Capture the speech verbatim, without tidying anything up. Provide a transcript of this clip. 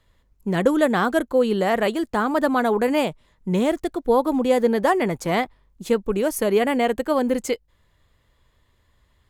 நடுவுல நாகர்கோயில்ல ரயில் தாமதமான உடனே நேரத்துக்கு போக முடியாதுன்னு தான் நினைச்சேன். எப்படியோ சரியான நேரத்துக்கு வந்துருச்சு.